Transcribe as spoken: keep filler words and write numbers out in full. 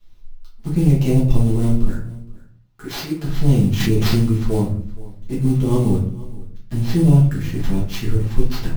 Looking again upon the rampart, perceived the flame she had seen before. It moved onward, and soon after she thought she heard footsteps.